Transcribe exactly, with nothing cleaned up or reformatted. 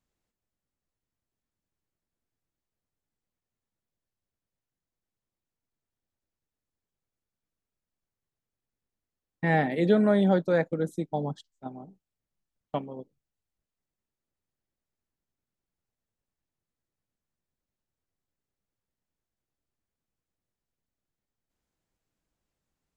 হ্যাঁ, এই জন্যই হয়তো অ্যাকুরেসি কম আসছে আমার, সম্ভবত।